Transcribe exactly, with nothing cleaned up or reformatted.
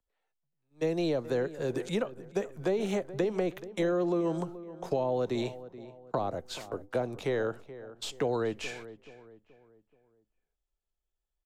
many of their, uh, you know, they they, ha they make heirloom quality products for gun care, storage.